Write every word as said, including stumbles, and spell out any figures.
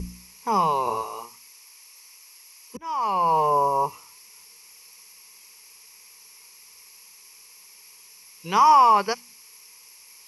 Oh. No. No, that's